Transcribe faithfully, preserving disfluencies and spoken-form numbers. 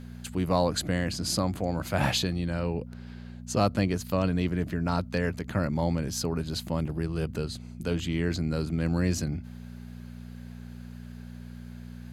we've all experienced in some form or fashion, you know. So I think it's fun, and even if you're not there at the current moment, it's sort of just fun to relive those those years and those memories. And